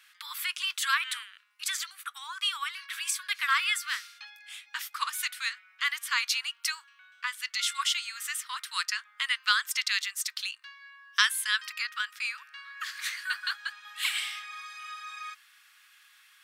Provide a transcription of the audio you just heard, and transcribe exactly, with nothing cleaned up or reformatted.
Perfectly dry too. It has removed all the oil and grease from the kadai as well. Of course it will. And it's hygienic too, as the dishwasher uses hot water and advanced detergents to clean. Ask Sam to get one for you.